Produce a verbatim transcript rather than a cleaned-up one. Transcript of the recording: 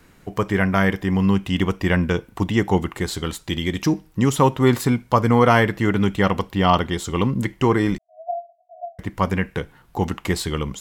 മുപ്പത്തിരണ്ടായിരത്തി മുന്നൂറ്റി ഇരുപത്തിരണ്ട് പുതിയ കോവിഡ് കേസുകൾ സ്ഥിരീകരിച്ചു. ന്യൂ സൗത്ത് വെയിൽസിൽ പതിനോരായിരത്തി ഒരുന്നൂറ്റി അറുപത്തിയാറ് കേസുകളും വിക്ടോറിയയിൽ പതിനെട്ട് കോവിഡ് കേസുകളും